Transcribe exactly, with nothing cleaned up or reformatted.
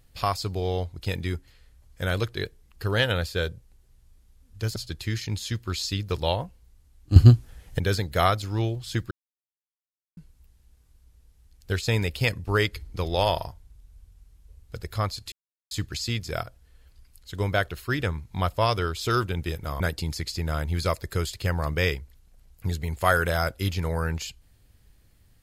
possible. We can't do. And I looked at Corinne and I said, does the Constitution supersede the law? Mm-hmm. And doesn't God's rule supersede? They're saying they can't break the law, but the Constitution supersedes that. So going back to freedom, my father served in Vietnam in nineteen sixty-nine. He was off the coast of Cam Ranh Bay. He was being fired at, Agent Orange.